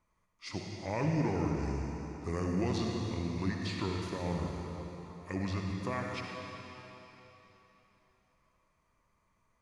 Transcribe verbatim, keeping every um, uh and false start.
So I would argue that I wasn't a late start founder. I was in fact